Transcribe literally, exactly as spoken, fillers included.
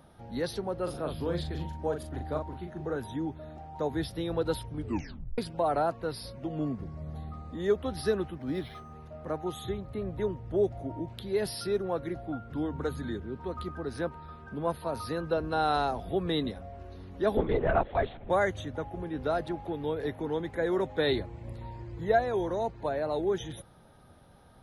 E essa é uma das razões que a gente pode explicar por que que o Brasil talvez tenha uma das comidas mais baratas do mundo. E eu estou dizendo tudo isso para você entender um pouco o que é ser um agricultor brasileiro. Eu estou aqui, por exemplo, numa fazenda na Romênia. E a Romênia ela faz parte da comunidade econômica europeia. E a Europa, ela hoje